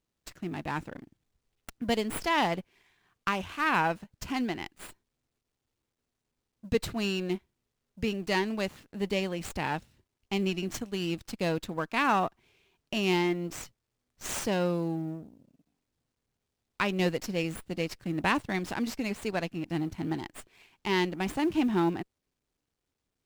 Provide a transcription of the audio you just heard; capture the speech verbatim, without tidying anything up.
to clean my bathroom. But instead, I have ten minutes between being done with the daily stuff and needing to leave to go to work out. And so I know that today's the day to clean the bathroom. So I'm just going to see what I can get done in ten minutes. And my son came home and